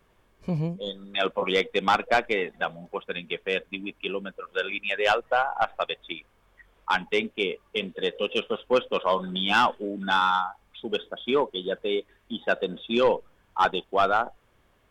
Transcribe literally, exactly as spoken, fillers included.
Uh-huh. En el projecte marca que damunt pues, tenim que fer divuit quilòmetres de línia d'alta fins a Betxí. Entenc que entre tots aquests puestos on hi ha una subestació que ja té aquesta atenció adequada,